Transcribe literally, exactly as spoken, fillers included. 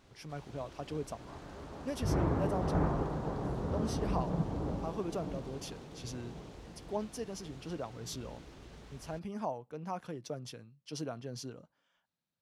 去买股票，它就会涨嘛。因为其实我们在这样讲，东西好，它会不会赚比较多钱？其实光这件事情就是两回事哦。你产品好跟它可以赚钱就是两件事了。